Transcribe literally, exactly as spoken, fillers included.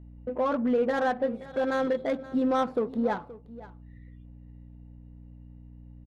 एक और ब्लेडर आता है जिसका नाम रहता है कीमा सोकिया।